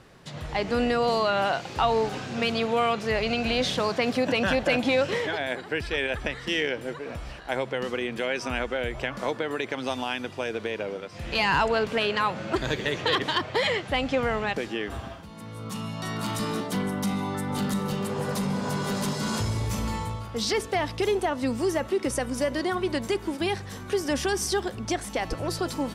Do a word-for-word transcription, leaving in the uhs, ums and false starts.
I don't know uh, how many words in English, so thank you, thank you, thank you. I appreciate it, thank you. I hope everybody enjoys, and I hope, I hope everybody comes online to play the beta with us. Yeah, I will play now. Okay, great. Thank you very much. Thank you. J'espère que l'interview vous a plu, que ça vous a donné envie de découvrir plus de choses sur Gears quatre. On se retrouve